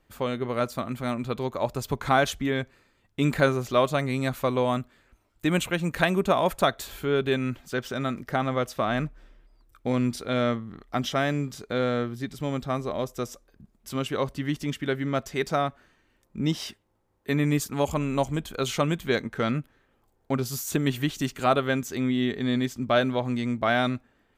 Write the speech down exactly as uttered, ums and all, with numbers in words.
Folge bereits von Anfang an unter Druck. Auch das Pokalspiel in Kaiserslautern ging ja verloren. Dementsprechend kein guter Auftakt für den selbsternannten Karnevalsverein. Und äh, anscheinend äh, sieht es momentan so aus, dass zum Beispiel auch die wichtigen Spieler wie Mateta nicht in den nächsten Wochen noch mit, also schon mitwirken können. Und es ist ziemlich wichtig, gerade wenn es irgendwie in den nächsten beiden Wochen gegen Bayern